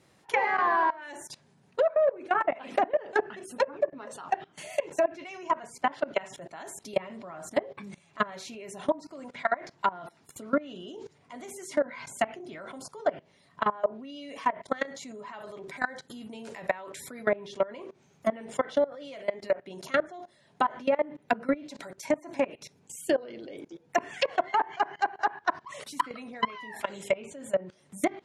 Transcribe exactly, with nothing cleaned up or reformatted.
Cast! Woohoo! We got it! I did it! I'm so proud of myself. So today we have a special guest with us, Deanne Brosnan. Uh, she is a homeschooling parent of three, and this is her second year homeschooling. Uh, we had planned to have a little parent evening about free-range learning, and unfortunately it ended up being canceled, but Deanne agreed to participate. Silly lady. She's sitting here making funny faces and zip